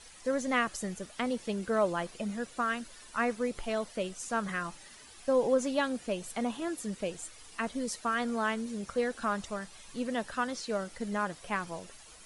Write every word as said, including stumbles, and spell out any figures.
There was an absence of anything girl-like in her fine, ivory-pale face somehow, though it was a young face and a handsome face, at whose fine lines and clear contour even a connoisseur could not have cavilled.